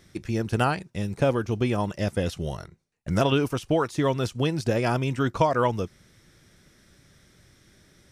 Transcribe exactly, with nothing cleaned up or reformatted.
eight p m tonight, and coverage will be on F S one. And that'll do it for sports here on this Wednesday. I'm Andrew Carter on the